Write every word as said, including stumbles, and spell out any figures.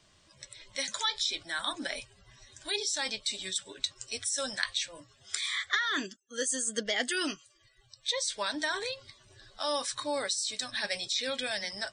They're quite cheap now, aren't they? We decided to use wood. It's so natural. And this is the bedroom. Just one, darling? Oh, of course. You don't have any children and not